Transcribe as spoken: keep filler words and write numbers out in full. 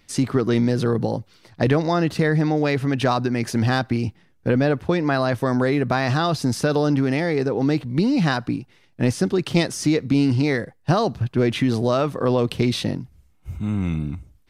secretly miserable. I don't want to tear him away from a job that makes him happy, but I'm at a point in my life where I'm ready to buy a house and settle into an area that will make me happy, and I simply can't see it being here. Help! Do I choose love or location? Hmm.